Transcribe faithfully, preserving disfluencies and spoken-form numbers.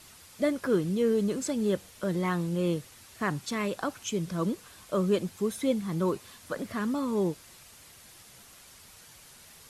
Đơn cử như những doanh nghiệp ở làng nghề khảm trai ốc truyền thống ở huyện Phú Xuyên, Hà Nội vẫn khá mơ hồ.